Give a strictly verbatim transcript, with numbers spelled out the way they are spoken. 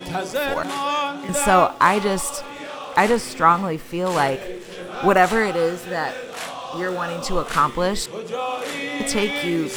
for. And so I just, I just strongly feel like whatever it is that you're wanting to accomplish, take you